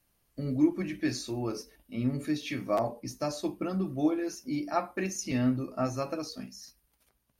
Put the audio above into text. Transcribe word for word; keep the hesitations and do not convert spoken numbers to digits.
Um grupo de pessoas em um festival está soprando bolhas e apreciando as atrações.